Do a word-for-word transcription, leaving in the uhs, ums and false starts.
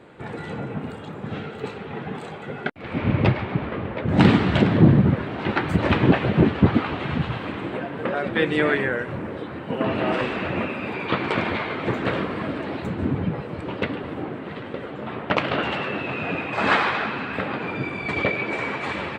Happy New Year.